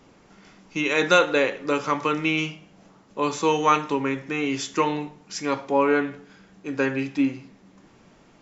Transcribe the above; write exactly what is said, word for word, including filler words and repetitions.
he added that the company also want to maintain its strong Singaporean identity